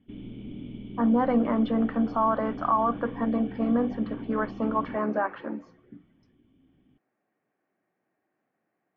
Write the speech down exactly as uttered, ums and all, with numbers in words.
A netting engine consolidates all of the pending payments into fewer single transactions.